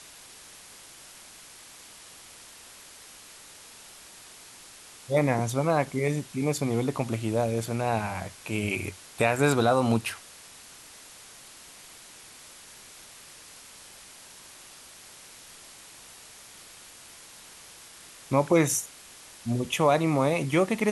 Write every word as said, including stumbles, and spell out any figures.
Buena, suena que es- tiene su nivel de complejidad, eh, suena que te has desvelado mucho. No, pues, mucho ánimo, ¿eh? Yo, ¿qué crees?